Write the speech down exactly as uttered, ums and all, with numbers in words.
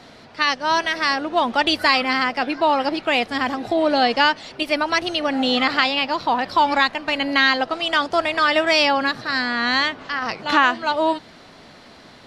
ค่ะก็นะคะลูกโป่งก็ดีใจนะคะกับพี่โบแล้วก็พี่เกรซนะคะทั้งคู่เลยก็ดีใจมากๆที่มีวันนี้นะคะยังไงก็ขอให้ครองรักกันไปนานๆแล้วก็มีน้องตัวน้อยๆเร็วๆนะคะอ่ะค่ะเราอุ้ม